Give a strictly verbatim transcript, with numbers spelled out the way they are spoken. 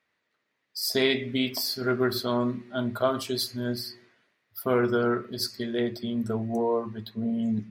Sade beats Robertson unconscious, further escalating the war between